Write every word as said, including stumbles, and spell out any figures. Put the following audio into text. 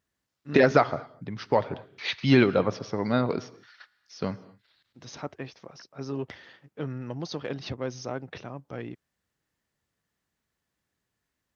der mhm. Sache, dem Sport halt, Spiel oder was das auch immer noch ist. So. Das hat echt was. Also ähm, man muss auch ehrlicherweise sagen, klar, bei